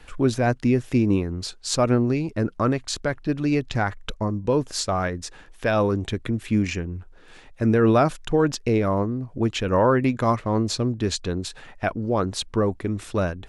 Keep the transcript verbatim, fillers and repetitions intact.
was that the Athenians, suddenly and unexpectedly attacked on both sides, fell into confusion, and their left towards Eion, which had already got on some distance, at once broke and fled.